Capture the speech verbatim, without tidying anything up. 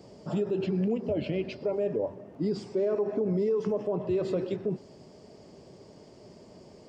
a vida de muita gente para melhor. E espero que o mesmo aconteça aqui com